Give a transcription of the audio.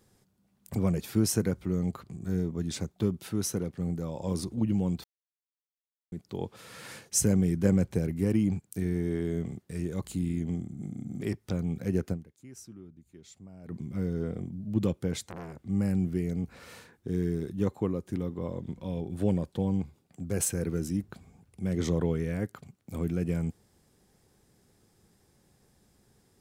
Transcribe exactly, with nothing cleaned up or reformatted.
van egy főszereplőnk, vagyis hát több főszereplőnk, de az úgymond személy Demeter Geri, aki éppen egyetemre készülődik, és már Budapestre menvén gyakorlatilag a, a vonaton beszervezik, megzsarolják, hogy legyen